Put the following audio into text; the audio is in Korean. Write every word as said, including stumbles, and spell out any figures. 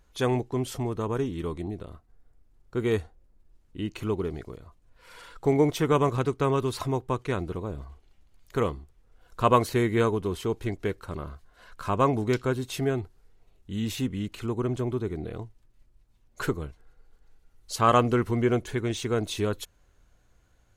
입장묶음 이십 다발이 일억입니다. 그게 이 킬로그램이고요. 공공칠 가방 가득 담아도 삼억밖에 안 들어가요. 그럼 가방 세 개하고도 쇼핑백 하나, 가방 무게까지 치면 이십이 킬로그램 정도 되겠네요. 그걸 사람들 붐비는 퇴근 시간 지하철